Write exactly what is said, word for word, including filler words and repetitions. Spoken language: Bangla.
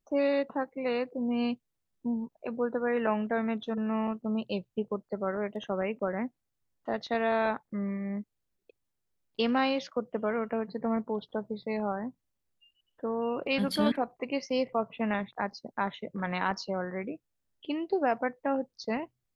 সাথে থাকলে তুমি উম, এ বলতে পারি লং টার্মের জন্য তুমি এফডি করতে পারো, এটা সবাই করে। তাছাড়া উম এমআইএস করতে পারো, ওটা হচ্ছে তোমার পোস্ট অফিসে হয়। তো এই দুটো আচ্ছা। সব থেকে সেফ অপশন আছে, আসে মানে আছে অলরেডি। কিন্তু ব্যাপারটা হচ্ছে